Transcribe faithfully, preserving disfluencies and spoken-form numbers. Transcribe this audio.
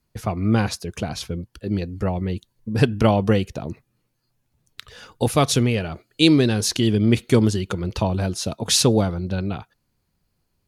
fan masterclass för, med bra make, ett bra breakdown. Och för att summera, Imminence skriver mycket om musik och mental hälsa, och så även denna.